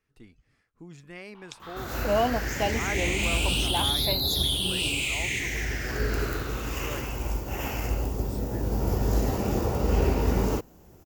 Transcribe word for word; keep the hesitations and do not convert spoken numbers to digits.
whose name is holy. Earl of Salisbury vom Schlachtfeld zu fliehen.